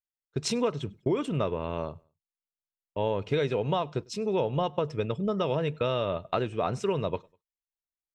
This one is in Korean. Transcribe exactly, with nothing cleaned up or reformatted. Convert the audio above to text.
그 친구한테 좀 보여줬나 봐. 어, 걔가 이제 엄마, 그 친구가 엄마 아빠한테 맨날 혼난다고 하니까 아들 좀 안쓰러웠나 봐.